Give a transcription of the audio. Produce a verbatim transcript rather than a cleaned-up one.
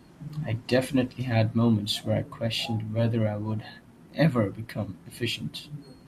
I definitely had moments where I questioned whether I would ever become efficient.